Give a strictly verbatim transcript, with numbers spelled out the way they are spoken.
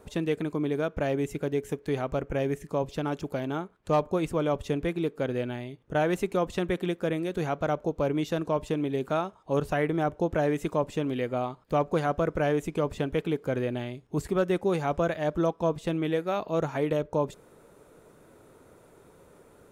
Option देखने को मिलेगा प्राइवेसी का, देख सकते हो यहाँ पर प्राइवेसी का ऑप्शन आ चुका है ना। तो आपको इस वाले ऑप्शन पे क्लिक कर देना है। प्राइवेसी के ऑप्शन पे क्लिक करेंगे तो यहाँ पर आपको परमिशन का ऑप्शन मिलेगा और साइड में आपको प्राइवेसी का ऑप्शन मिलेगा। तो आपको यहाँ पर प्राइवेसी के ऑप्शन पे क्लिक कर देना है। उसके बाद देखो यहाँ पर ऐप लॉक का ऑप्शन मिलेगा और हाइड ऐप का ऑप्शन